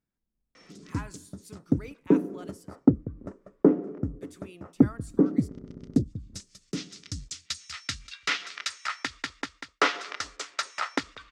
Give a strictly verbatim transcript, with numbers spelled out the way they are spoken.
has some great athleticism between Terrence Ferguson.